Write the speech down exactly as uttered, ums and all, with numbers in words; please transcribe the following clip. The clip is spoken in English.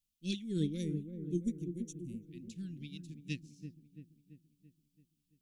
While you were away, the wicked witch came and turned me into this.